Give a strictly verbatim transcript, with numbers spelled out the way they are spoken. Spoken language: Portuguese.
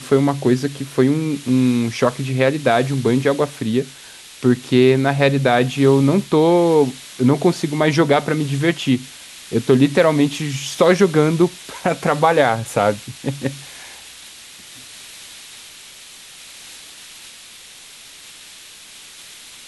foi uma coisa que foi um, um choque de realidade, um banho de água fria, porque na realidade eu não tô, eu não consigo mais jogar pra me divertir. Eu tô literalmente só jogando pra trabalhar, sabe?